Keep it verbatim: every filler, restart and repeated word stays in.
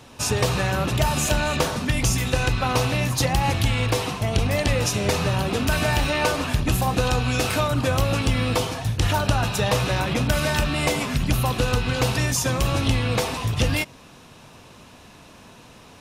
Sit down, got some mixy love on his jacket, ain't in his head now. You marry him, your father will condone you. How about that now? You marry me, your father will disown you.